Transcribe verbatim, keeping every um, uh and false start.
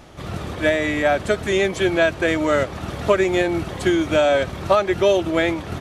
They uh, took the engine that they were putting into the Honda Goldwing